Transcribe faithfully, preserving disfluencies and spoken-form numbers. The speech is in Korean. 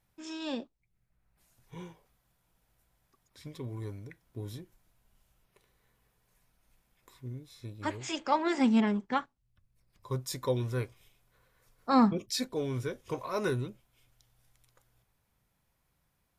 혹시 진짜 모르겠는데? 뭐지? 분식이요? 같이 검은색이라니까? 겉이 검은색. 어, 겉이 검은색? 그럼 안에는?